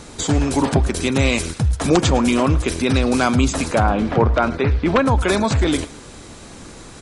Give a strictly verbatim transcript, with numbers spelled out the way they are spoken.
Es un grupo que tiene mucha unión, que tiene una mística importante y bueno, creemos que el